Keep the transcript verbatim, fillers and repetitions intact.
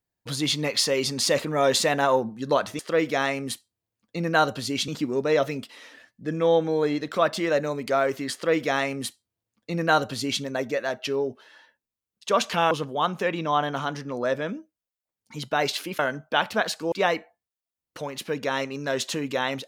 position next season, second row centre, or you'd like to think three games in another position. I think he will be. I think the normally the criteria they normally go with is three games in another position and they get that dual. Josh Curran of one thirty-nine and one hundred eleven. He's based fifth and back-to-back score, fifty-eight points per game in those two games,